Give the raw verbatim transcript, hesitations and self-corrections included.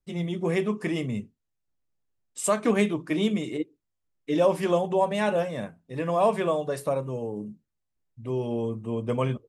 inimigo, o Rei do Crime. Só que o Rei do Crime, ele ele é o vilão do Homem-Aranha. Ele não é o vilão da história do, do, do Demolidor.